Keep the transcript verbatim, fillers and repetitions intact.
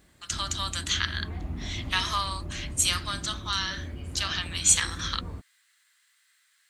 偷偷的谈，然后结婚的话就还没想好。